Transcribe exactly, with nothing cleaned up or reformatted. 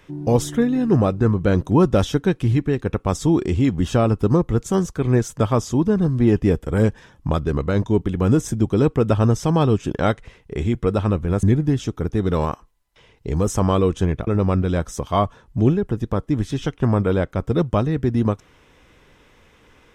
ඔස්ට්‍රේලියානු මධ්‍යම බැංකුව දශක කිහිපයකට පසු එහි විශාලතම ප්‍රතිසංස්කරණය සඳහා සූදානම් වී ඇති අතර මධ්‍යම බැංකුව පිළිබඳ සිදු කළ ප්‍රධාන සමාලෝචනයක් එහි ප්‍රධාන වෙනස් නිර්දේශ කර තිබෙනවා. එම සමාලෝචනයට අලන මණ්ඩලයක් සහ මුල්‍ය ප්‍රතිපත්ති විශේෂඥ මණ්ඩලයක් අතර බලය බෙදීමක්